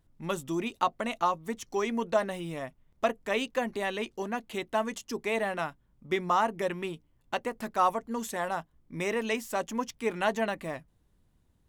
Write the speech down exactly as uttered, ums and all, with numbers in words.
ਮਜ਼ਦੂਰੀ ਆਪਣੇ ਆਪ ਵਿੱਚ ਕੋਈ ਮੁੱਦਾ ਨਹੀਂ ਹੈ, ਪਰ ਕਈ ਘੰਟਿਆਂ ਲਈ ਉਨ੍ਹਾਂ ਖੇਤਾਂ ਵਿੱਚ ਝੁਕੇ ਰਹਿਣਾ, ਬਿਮਾਰ ਗਰਮੀ ਅਤੇ ਥਕਾਵਟ ਨੂੰ ਸਹਿਣਾ ਮੇਰੇ ਲਈ ਸੱਚਮੁੱਚ ਘਿਰਣਾਜਨਕ ਹੈ।